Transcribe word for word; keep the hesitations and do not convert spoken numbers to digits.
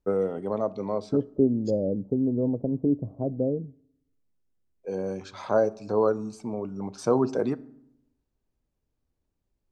آه، جمال عبد الناصر. شفت ال- الفيلم اللي هو ما كان فيه شحات باين؟ آه، شحات اللي هو اللي اسمه المتسول تقريبا.